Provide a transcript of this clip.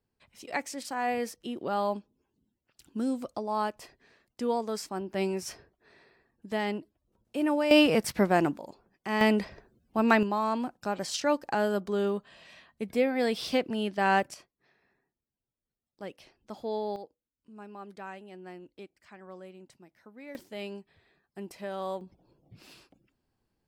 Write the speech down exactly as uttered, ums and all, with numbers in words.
If you exercise, eat well, move a lot, do all those fun things, then in a way it's preventable. And when my mom got a stroke out of the blue, it didn't really hit me that, like, the whole my mom dying and then it kind of relating to my career thing until